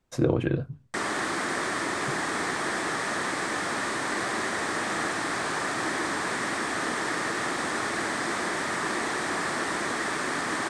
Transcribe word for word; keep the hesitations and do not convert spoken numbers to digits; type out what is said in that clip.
是的，我觉得。